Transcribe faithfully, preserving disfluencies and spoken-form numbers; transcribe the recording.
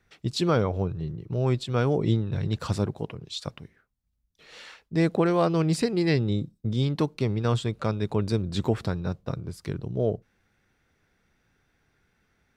いちまいは本人に、もういちまいを院内に飾ることにしたという。で、これはあのにせんにねんに議員特権見直しの一環でこれ全部自己負担になったんですけれども、